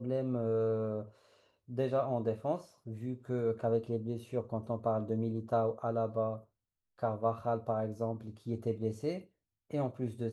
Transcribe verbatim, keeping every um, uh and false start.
problème euh, déjà en défense, vu que qu'avec les blessures, quand on parle de Militao, Alaba, Carvajal par exemple, qui étaient blessés, et en plus de